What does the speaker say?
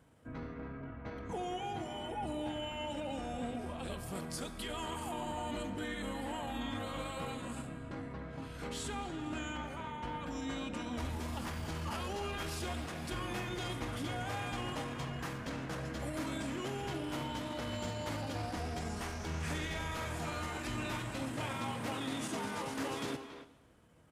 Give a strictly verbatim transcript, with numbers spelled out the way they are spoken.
If I took you home and be a wonder, show me how you do. I wanna shut down the cloud with you. Hey, I heard you like the wild ones, wild ones.